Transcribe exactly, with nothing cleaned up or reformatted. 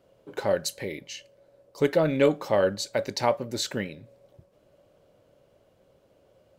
Note Cards page. Click on Note Cards at the top of the screen.